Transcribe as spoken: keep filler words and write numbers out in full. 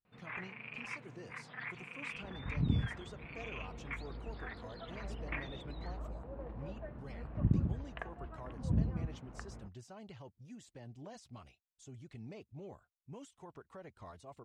Company, consider this. For the first time in decades, there's a better option for a corporate card and spend management platform. Meet Ramp, the only corporate card and spend management system designed to help you spend less money so you can make more. Most corporate credit cards offer